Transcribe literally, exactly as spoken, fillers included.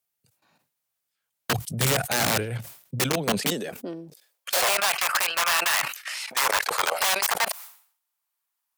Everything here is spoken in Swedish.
Och det är det låg någonting i det. Mm. Det är verkligen skillnad med det. Det är verkligen skillnad.